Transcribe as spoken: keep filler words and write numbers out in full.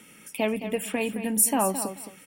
carried the freight themselves,